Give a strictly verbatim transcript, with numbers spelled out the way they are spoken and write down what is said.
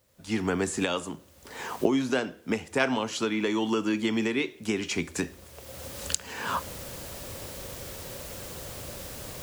girmemesi lazım. O yüzden mehter marşlarıyla yolladığı gemileri geri çekti.